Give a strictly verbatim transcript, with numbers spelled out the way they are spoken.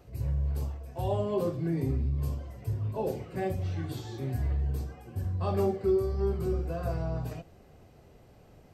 all of me. Oh, can't you see I'm no good without